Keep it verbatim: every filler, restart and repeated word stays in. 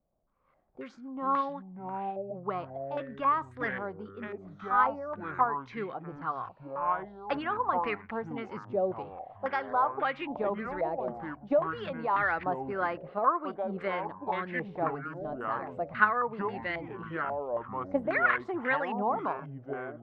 There's no, no way. Ed gaslit her the entire part two of the tell-all. And you know who my favorite person is? Is Jovi. Like, I love watching Jovi's reactions. Jovi and Yara must be like, how are we even on this show with these nutsacks? Like, how are we even here? Because they're actually really normal.